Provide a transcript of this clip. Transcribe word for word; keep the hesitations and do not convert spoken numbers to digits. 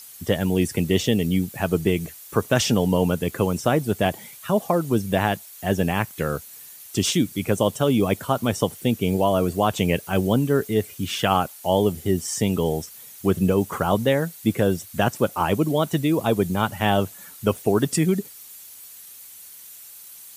to Emily's condition, and you have a big professional moment that coincides with that. How hard was that as an actor to shoot? Because I'll tell you, I caught myself thinking while I was watching it, I wonder if he shot all of his singles with no crowd there, because that's what I would want to do. I would not have the fortitude